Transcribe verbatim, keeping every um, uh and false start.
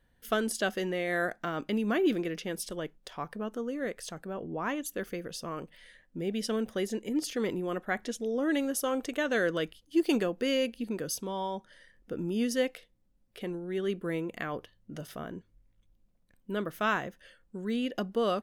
fun stuff in there. Um, and you might even get a chance to like talk about the lyrics, talk about why it's their favorite song. Maybe someone plays an instrument and you want to practice learning the song together. Like, you can go big, you can go small, but music can really bring out the fun. Number five, read a book